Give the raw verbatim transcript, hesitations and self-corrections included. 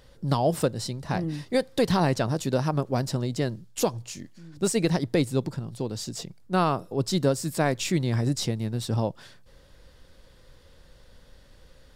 脑粉的心态、嗯、因为对他来讲他觉得他们完成了一件壮举、嗯、这是一个他一辈子都不可能做的事情。那我记得是在去年还是前年的时候，